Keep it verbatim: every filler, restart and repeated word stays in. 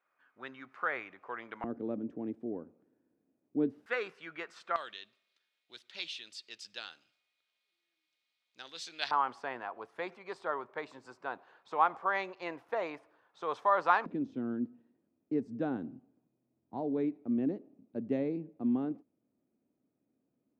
when you prayed, according to Mark eleven twenty-four. With faith, you get started. With patience, it's done. Now listen to how I'm saying that. With faith, you get started. With patience, it's done. So I'm praying in faith. So as far as I'm concerned, it's done. I'll wait a minute, a day, a month,